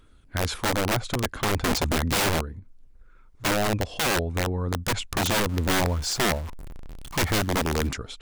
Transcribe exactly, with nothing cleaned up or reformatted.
As for the rest of the contents of that gallery, though on the whole they were the best preserved of all I saw, I had little interest.